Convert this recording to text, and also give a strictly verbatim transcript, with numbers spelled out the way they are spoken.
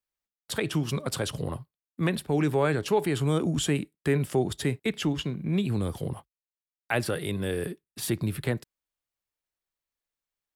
tre tusind og tres kroner, mens Holy Voyager toogfirs hundrede U C, den fås til et tusind ni hundrede kroner. Altså en øh, signifikant